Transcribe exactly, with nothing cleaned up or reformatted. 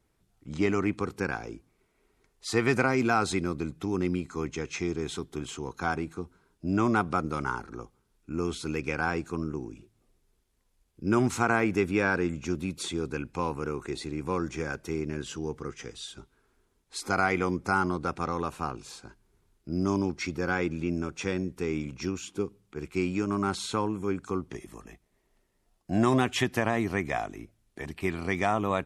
glielo riporterai. Se vedrai l'asino del tuo nemico giacere sotto il suo carico, non abbandonarlo, lo slegherai con lui. Non farai deviare il giudizio del povero che si rivolge a te nel suo processo. Starai lontano da parola falsa. Non ucciderai l'innocente e il giusto, perché io non assolvo il colpevole. Non accetterai regali, perché il regalo